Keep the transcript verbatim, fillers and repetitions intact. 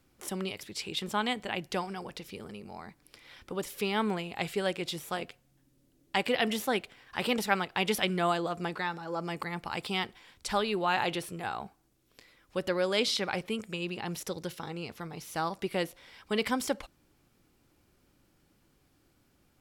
so many expectations on it that I don't know what to feel anymore. But with family, I feel like it's just like, I could, I'm just like, I can't describe, like, I just, I know I love my grandma. I love my grandpa. I can't tell you why. I just know. With the relationship, I think maybe I'm still defining it for myself, because when it comes to